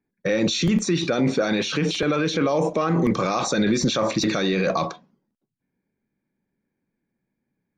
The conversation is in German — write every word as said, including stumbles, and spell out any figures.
Er entschied sich dann für eine schriftstellerische Laufbahn und brach seine wissenschaftliche Karriere ab.